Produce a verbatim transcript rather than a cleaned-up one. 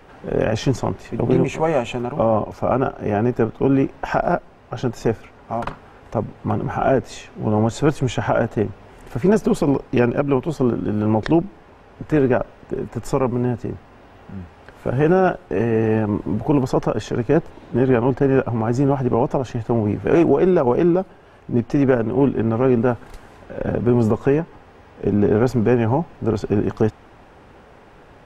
عشرين سنتي. اديني شويه عشان اروح. اه فانا يعني انت بتقول لي حقق عشان تسافر. اه طب ما انا ما حققتش، ولو ما سافرتش مش هحقق تاني. ففي ناس توصل يعني قبل ما توصل للمطلوب ترجع تتسرب منها تاني. فهنا آه بكل بساطه الشركات نرجع نقول تاني لا هم عايزين الواحد يبقى وطن عشان يهتموا بيه، والا والا نبتدي بقى نقول ان الراجل ده آه بمصداقيه. الرسم البياني اهو، ده القياس